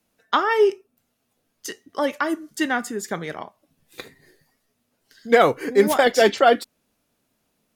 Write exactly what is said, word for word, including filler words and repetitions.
I, like, I did not see this coming at all. No, in what? fact, I tried to